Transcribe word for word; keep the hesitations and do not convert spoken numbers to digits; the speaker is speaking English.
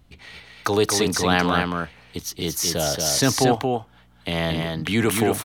glitz, glitz and glamour. And glamour. It's it's, it's uh, simple, simple and, and beautiful. beautiful.